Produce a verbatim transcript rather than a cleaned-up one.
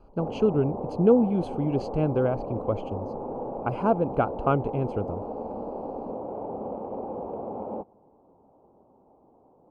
Now, children, it's no use for you to stand there asking questions. I haven't got time to answer them.